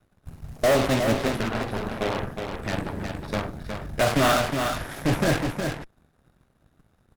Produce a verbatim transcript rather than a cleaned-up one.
all the things I think before. So that's not, that's not